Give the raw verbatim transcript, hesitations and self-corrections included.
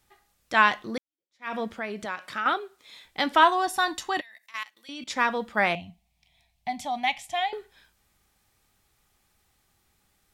dot lead travel pray dot com and follow us on Twitter at Lead Travel Pray. Until next time,